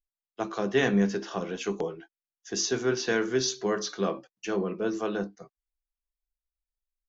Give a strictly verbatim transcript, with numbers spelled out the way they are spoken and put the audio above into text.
L-akkademja titħarreġ ukoll fis-Civil Service Sports Club ġewwa l-Belt Valletta.